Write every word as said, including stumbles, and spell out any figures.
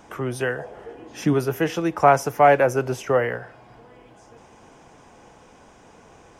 cruiser. She was officially classified as a destroyer.